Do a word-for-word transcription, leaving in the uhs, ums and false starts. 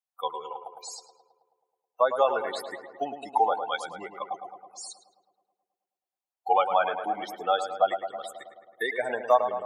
kauluelokuvissa. Tai galleristi Punkki Kolehmaisen miekkakokoelmassa. Kolehmainen tunnisti naisen välittömästi, eikä hänen tarvinnut